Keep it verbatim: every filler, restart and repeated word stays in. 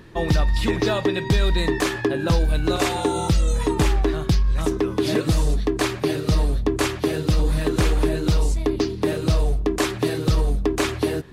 Own up, Q-Dub in the building. Hello, hello. Uh, uh, hello, hello, hello, hello, hello, hello, hello, hello.